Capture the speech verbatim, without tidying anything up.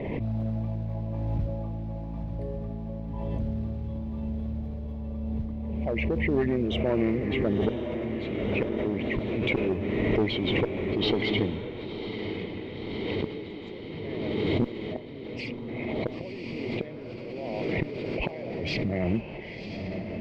Our scripture reading this morning is from the chapter twenty-two, verses twelve to sixteen. According to the standard of the law, he was a pious man.